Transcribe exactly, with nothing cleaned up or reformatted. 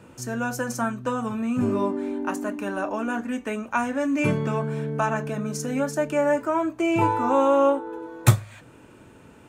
Celos en Santo Domingo, hasta que las olas griten, ay bendito, para que mi sello se quede contigo.